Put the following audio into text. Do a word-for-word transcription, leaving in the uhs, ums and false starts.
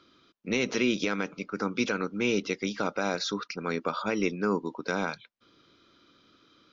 Need riigiametnikud on pidanud meediaga iga päev suhtlema juba hallil nõukogude ajal.